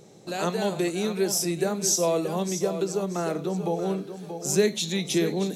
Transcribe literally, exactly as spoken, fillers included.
اما به این رسیدم سالها میگم بذار مردم با اون ذکری که اون